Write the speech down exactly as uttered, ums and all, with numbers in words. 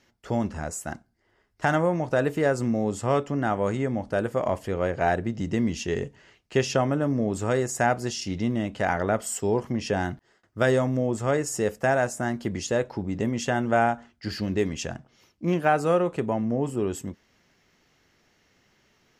تند هستن. تنوع مختلفی از موزها تو نواحی مختلف آفریقای غربی دیده میشه که شامل موزهای سبز شیرینه که اغلب سرخ میشن و یا موزهای سفت‌تر هستن که بیشتر کوبیده میشن و جوشونده میشن. این غذا رو که با موز درست میکنن